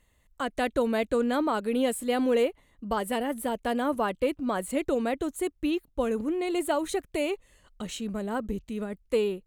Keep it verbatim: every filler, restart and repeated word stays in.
आता टोमॅटोंना मागणी असल्यामुळे बाजारात जाताना वाटेत माझे टोमॅटोचे पीक पळवून नेले जाऊ शकते, अशी मला भीती वाटते.